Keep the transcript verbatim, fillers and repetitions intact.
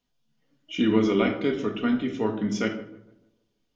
She was elected for twenty-four consecutive